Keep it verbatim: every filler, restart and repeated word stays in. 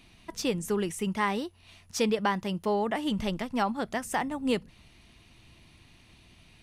phát triển du lịch sinh thái. Trên địa bàn thành phố đã hình thành các nhóm hợp tác xã nông nghiệp